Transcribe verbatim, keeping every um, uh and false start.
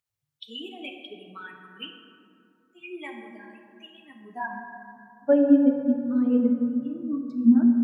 കേരളക്കിളിമാനൂരി തെള്ളമുതായി തേനമുതായി വയ്യകത്തിൽ ആയിരത്തി എണ്ണൂറ്റി